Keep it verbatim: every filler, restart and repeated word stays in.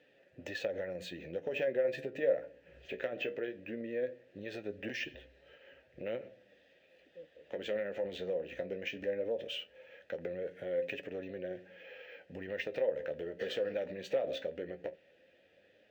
disa garanci. Ndërkohë që janë garanci të tjera, që kanë që prej dy mijë e njëzet e dyshit në Komisionin e Reformës Zgjedhore, që kanë bërë me shitblerjen e votës, ka të bërë me keqpërdorimin e burimeve shtetërore, ka të bërë me presionin e administratës, ka të bërë me